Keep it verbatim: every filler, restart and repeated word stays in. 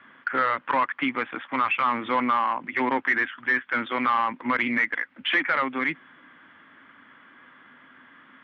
proactivă, să spun așa, în zona Europei de Sud-Est, în zona Mării Negre. Cei care au dorit